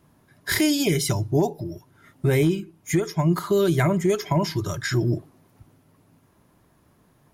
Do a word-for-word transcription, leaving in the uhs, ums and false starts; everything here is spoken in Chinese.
黑叶小驳骨为爵床科洋爵床属的植物。